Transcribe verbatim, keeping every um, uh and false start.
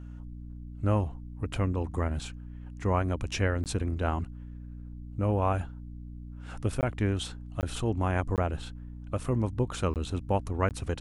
"No," returned old Grannis, drawing up a chair and sitting down. "No, I... The fact is, I've sold my apparatus. A firm of booksellers has bought the rights of it,